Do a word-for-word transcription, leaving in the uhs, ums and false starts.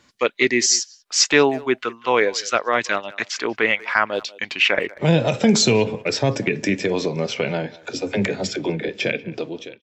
but it is still with the lawyers. Is that right, Alan? It's still being hammered into shape. I think so. It's hard to get details on this right now because I think it has to go and get checked and double checked.